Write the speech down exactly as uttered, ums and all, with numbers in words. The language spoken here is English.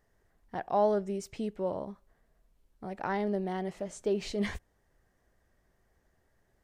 at all of these people. Like, I am the manifestation